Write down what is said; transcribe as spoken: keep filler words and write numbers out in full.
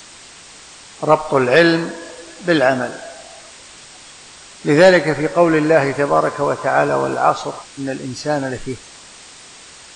ربط العلم بالعمل. لذلك في قول الله تبارك وتعالى والعصر إن الإنسان لفي